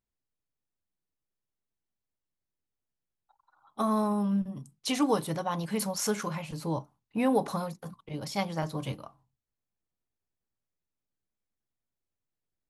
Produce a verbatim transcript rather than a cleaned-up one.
嗯，其实我觉得吧，你可以从私厨开始做，因为我朋友在做这个，现在就在做这个。